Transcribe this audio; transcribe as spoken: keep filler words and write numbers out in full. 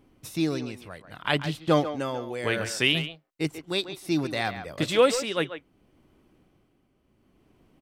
ceiling is right now. I just don't know where. Wait and see? It's wait and see what they have going. Because you always see, like,